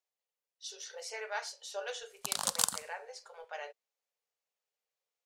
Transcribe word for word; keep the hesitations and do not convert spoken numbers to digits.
Sus reservas son lo suficientemente grandes como para